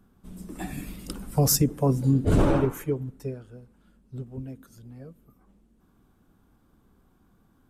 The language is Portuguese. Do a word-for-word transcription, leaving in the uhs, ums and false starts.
Você pode me pegar o filme Terra do Boneco de Neve?